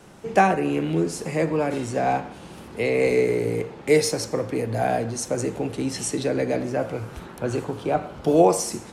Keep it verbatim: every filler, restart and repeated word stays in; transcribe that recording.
Tentaremos regularizar é, essas propriedades, fazer com que isso seja legalizado, para fazer com que a posse